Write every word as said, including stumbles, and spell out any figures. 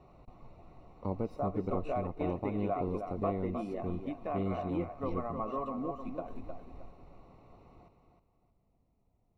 Obecnie wybrał się na polowanie, pozostawiając swym więźniom żywność.